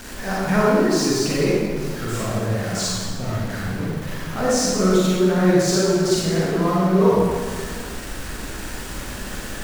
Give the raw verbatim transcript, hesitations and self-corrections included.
How, how old is this, Kate? Her father asked, not kindly. I supposed you and I had settled this matter long ago.